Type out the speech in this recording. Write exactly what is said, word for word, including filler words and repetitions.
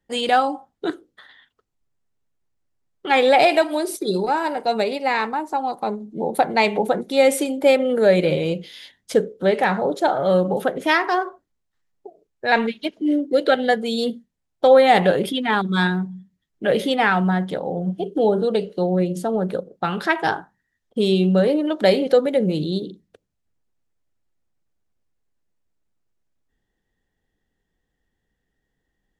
Gì đâu. Ngày lễ đông muốn xỉu á, là còn phải đi làm á, xong rồi còn bộ phận này bộ phận kia xin thêm người để trực với cả hỗ trợ ở bộ phận khác á. Làm gì biết cuối tuần là gì. Tôi à đợi khi nào mà đợi khi nào mà kiểu hết mùa du lịch rồi, xong rồi kiểu vắng khách á, thì mới lúc đấy thì tôi mới được nghỉ.